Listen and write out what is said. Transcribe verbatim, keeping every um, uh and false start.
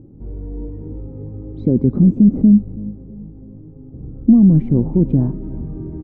守着空心村，默默守护着